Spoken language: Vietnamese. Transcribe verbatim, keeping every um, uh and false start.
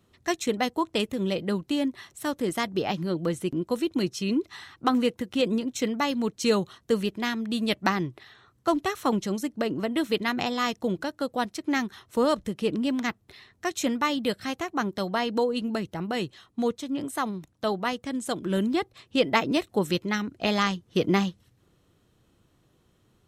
các chuyến bay quốc tế thường lệ đầu tiên sau thời gian bị ảnh hưởng bởi dịch covid mười chín bằng việc thực hiện những chuyến bay một chiều từ Việt Nam đi Nhật Bản. Công tác phòng chống dịch bệnh vẫn được Vietnam Airlines cùng các cơ quan chức năng phối hợp thực hiện nghiêm ngặt. Các chuyến bay được khai thác bằng tàu bay Boeing bảy tám bảy, một trong những dòng tàu bay thân rộng lớn nhất, hiện đại nhất của Vietnam Airlines hiện nay.